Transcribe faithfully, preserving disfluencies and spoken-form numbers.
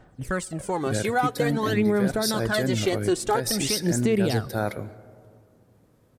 First and foremost, you're out there in the living room starting all kinds of shit, so start some shit in the studio.